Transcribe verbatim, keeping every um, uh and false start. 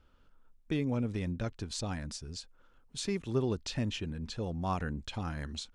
being one of the inductive sciences, received little attention until modern times.